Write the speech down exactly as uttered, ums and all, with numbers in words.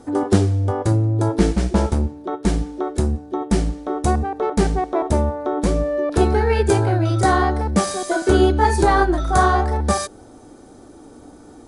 Hickory dickory dock, the bee buzzed round the clock.